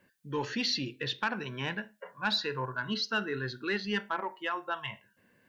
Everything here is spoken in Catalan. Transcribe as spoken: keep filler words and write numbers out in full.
D'ofici espardenyer, va ser organista de l'església parroquial d'Amer.